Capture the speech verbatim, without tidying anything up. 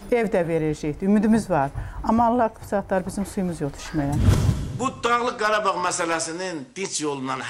Ev də verəcəkdir, ümidimiz var. Amma Allah bu saatlar bizim suyumuz yox düşməyə. Bu Dağlıq Qarabağ məsələsinin dinç yolundan